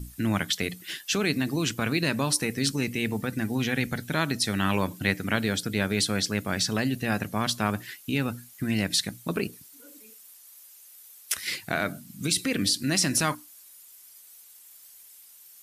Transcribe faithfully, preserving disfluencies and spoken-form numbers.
norakstīt. Šorīt ne gluži par vidē balstītu izglītību, bet ne gluži arī par tradicionālo. Rietumu radio studijā viesojas Liepājas Leļu teātra pārstāve Ieva Kmiļevska. Labrīt! Uh, vispirms, nesen sāk